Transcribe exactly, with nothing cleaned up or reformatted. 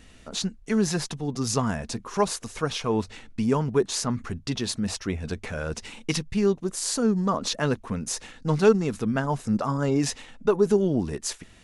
Such an irresistible desire to cross the threshold beyond which some prodigious mystery had occurred. It appealed with so much eloquence, not only of the mouth and eyes, but with all its features.